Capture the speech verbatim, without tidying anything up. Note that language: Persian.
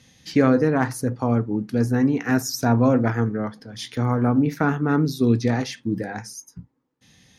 پیاده رهسپار بود و زنی اسب سوار به همراه داشت که حالا میفهمم زوجه‌اش بوده است.